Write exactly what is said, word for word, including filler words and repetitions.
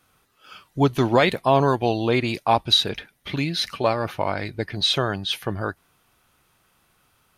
Would the right honourable lady opposite please clarify the concerns from her